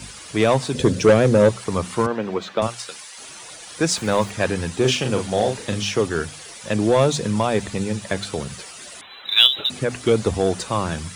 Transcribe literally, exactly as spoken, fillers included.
We also took dry milk from a farm in Wisconsin. This milk had an addition of malt and sugar, and was, in my opinion, excellent. It kept good the whole time.